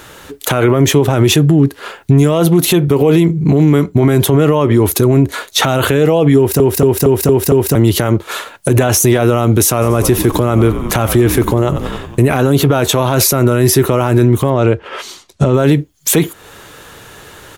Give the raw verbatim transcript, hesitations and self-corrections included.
تقریبا میشه گفت همیشه بود، نیاز بود که به قولی مومنتوم راه بیفته، اون چرخه راه بیفته افته افته افته افته افته یکم دست نگه دارم به سلامتی فکر کنم، به تفریح فکر کنم. یعنی الان که بچه‌ها هستن دارن این سری کارا هندل میکنن آره، ولی فکر